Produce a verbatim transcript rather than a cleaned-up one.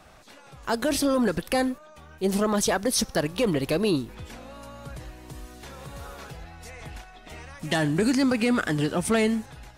agar selalu mendapatkan informasi update seputar game dari kami. Dan berikut lima game Android offline